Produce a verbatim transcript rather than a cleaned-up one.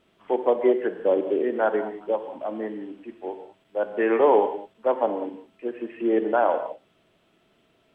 propagated by the N R M government, I mean people, that the law governing K C C A now